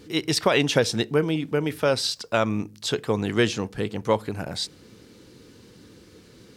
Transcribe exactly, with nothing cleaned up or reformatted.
It's quite interesting. When we when we first um, took on the original pig in Brockenhurst,